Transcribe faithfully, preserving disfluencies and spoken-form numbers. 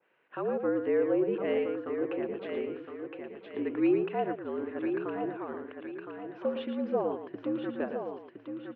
However, there lay the eggs on the cabbage leaf, and the green caterpillar had a kind heart, so she resolved to do her best.